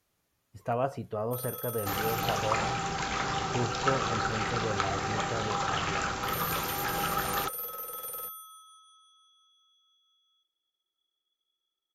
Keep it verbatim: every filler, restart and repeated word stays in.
Estaba situado cerca del río Zadorra, justo enfrente de la ermita de San Blas.